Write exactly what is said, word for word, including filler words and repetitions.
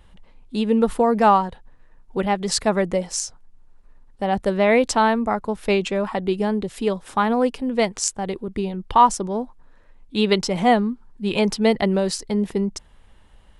even before God, would have discovered this, that at the very time Barkilphedro had begun to feel finally convinced that it would be impossible, even to him, the intimate and most infant,